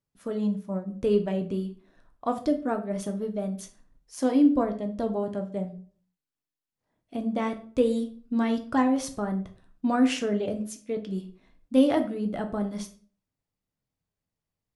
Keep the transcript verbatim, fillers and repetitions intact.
fully informed day by day of the progress of events so important to both of them, and that they might correspond more surely and secretly, they agreed upon a